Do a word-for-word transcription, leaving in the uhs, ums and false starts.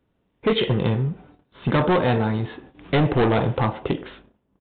H and M, Singapore Airlines, and Polar and Puff Cakes.